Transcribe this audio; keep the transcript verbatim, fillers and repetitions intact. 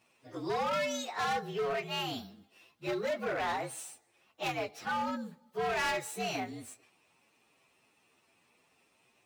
glory of your name. Deliver us and atone for our sins